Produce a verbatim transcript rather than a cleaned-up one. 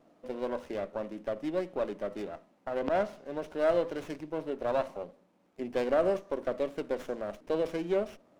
metodología cuantitativa y cualitativa. Además, hemos creado tres equipos de trabajo, integrados por catorce personas, todos ellos